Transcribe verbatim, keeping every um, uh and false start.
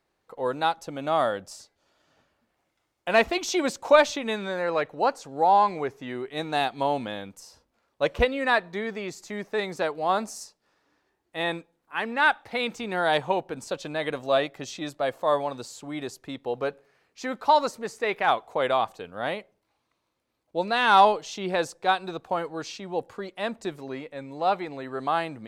or not to Menards. And I think she was questioning, and they're like, what's wrong with you in that moment? Like, can you not do these two things at once? And I'm not painting her, I hope, in such a negative light, because she is by far one of the sweetest people, but she would call this mistake out quite often, right? Well, now she has gotten to the point where she will preemptively and lovingly remind